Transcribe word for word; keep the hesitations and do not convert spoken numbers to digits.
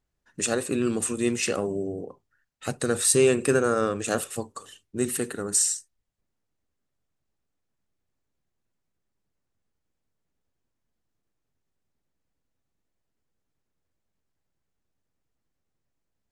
مش عارف ايه اللي المفروض يمشي، او حتى نفسيا كده انا مش عارف افكر دي الفكرة بس.